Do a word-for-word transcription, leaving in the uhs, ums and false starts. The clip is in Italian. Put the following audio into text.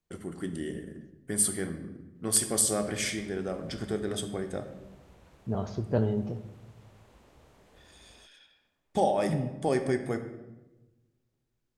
Liverpool, quindi penso che non si possa prescindere da un giocatore della sua qualità. No, assolutamente. Poi, Mm. poi, poi, poi,